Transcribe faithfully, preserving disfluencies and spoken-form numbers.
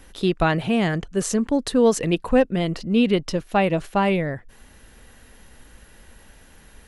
Keep on hand the simple tools and equipment needed to fight a fire.